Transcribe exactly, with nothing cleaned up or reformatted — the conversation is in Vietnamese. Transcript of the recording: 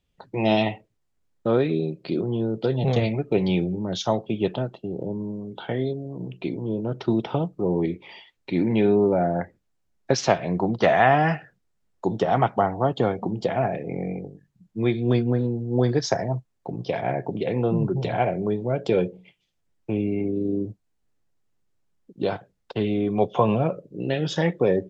Nga tới, kiểu như tới Nha Ừ. Trang rất là nhiều, nhưng mà sau khi dịch á thì em thấy kiểu như nó thưa thớt rồi, kiểu như là khách sạn cũng trả cũng trả mặt bằng quá trời, cũng trả lại nguyên nguyên nguyên nguyên khách sạn không, cũng trả cũng giải ngân được, trả lại nguyên quá trời. Thì dạ, thì một phần á, nếu xét về